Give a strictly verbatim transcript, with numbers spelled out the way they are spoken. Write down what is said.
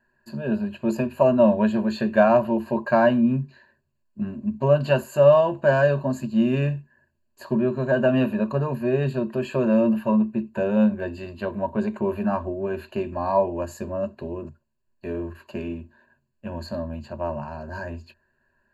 Isso mesmo, tipo, eu sempre falo: "Não, hoje eu vou chegar, vou focar em um um plano de ação para eu conseguir descobrir o que eu quero da minha vida". Quando eu vejo, eu tô chorando, falando pitanga de de alguma coisa que eu ouvi na rua e fiquei mal a semana toda. Eu fiquei emocionalmente abalado. Ai, tipo